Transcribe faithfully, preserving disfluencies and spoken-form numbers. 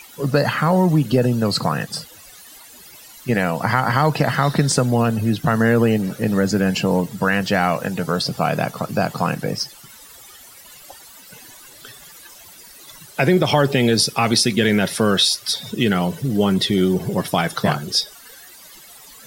but how are we getting those clients? You know, how how can how can someone who's primarily in, in residential branch out and diversify that that client base? I think the hard thing is obviously getting that first, you know, one, two, or five clients.